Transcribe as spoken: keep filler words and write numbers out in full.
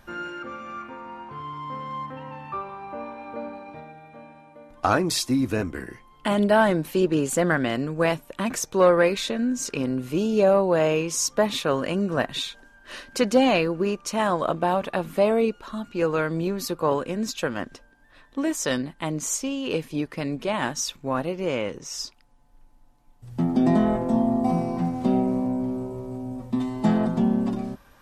I'm Steve Ember. And I'm Phoebe Zimmerman with Explorations in V O A Special English. Today we tell about a very popular musical instrument. Listen and see if you can guess what it is.